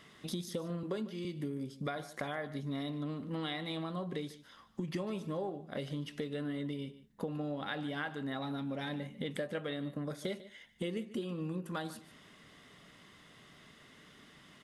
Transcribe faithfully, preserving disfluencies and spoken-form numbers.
que são bandidos, bastardos, né? Não, não é nenhuma nobreza. O Jon Snow, a gente pegando ele como aliado, né, lá na muralha, ele tá trabalhando com você, ele tem muito mais